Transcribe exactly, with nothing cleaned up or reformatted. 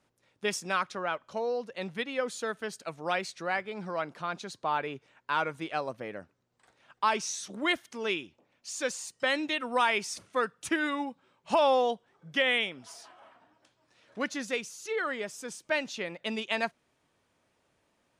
This knocked her out cold, and video surfaced of Rice dragging her unconscious body out of the elevator. I swiftly suspended Rice for two whole games, which is a serious suspension in the N F L.